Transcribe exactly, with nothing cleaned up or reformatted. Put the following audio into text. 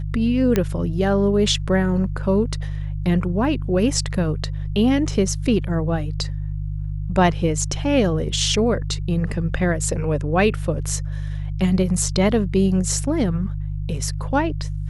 beautiful yellowish-brown coat and white waistcoat, and his feet are white. But his tail is short in comparison with Whitefoot's, and instead of being slim, is quite